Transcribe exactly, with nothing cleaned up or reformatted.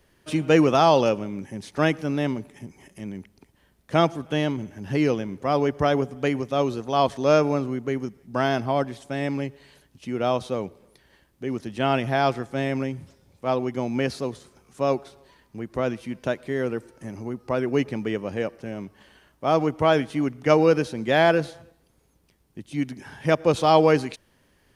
You be with all of them and strengthen them and, and comfort them and, and heal them. Probably we pray with be with those that have lost loved ones. We be with Brian Hardy's family. That you would also be with the Johnny Hauser family. Father, we're going to miss those folks. And we pray that you'd take care of their, and we pray that we can be of a help to them. Father, we pray that you would go with us and guide us, that you'd help us always